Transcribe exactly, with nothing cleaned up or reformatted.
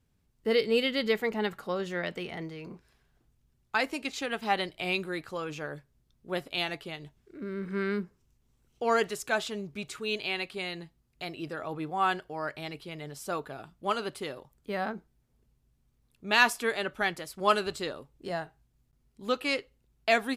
That it needed a different kind of closure at the ending. I think it should have had an angry closure with Anakin. Mm-hmm. Or a discussion between Anakin and either Obi-Wan or Anakin and Ahsoka. One of the two. Yeah. Master and apprentice. One of the two. Yeah. Look at everything